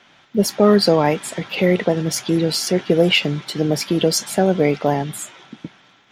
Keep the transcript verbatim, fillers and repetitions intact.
The sporozoites are carried by the mosquito's circulation to the mosquito's salivary glands.